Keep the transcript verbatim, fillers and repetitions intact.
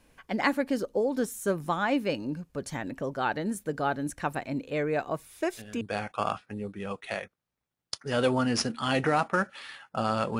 And Africa's oldest surviving botanical gardens, the gardens cover an area of fifty... And back off and you'll be okay. The other one is an eyedropper. Uh,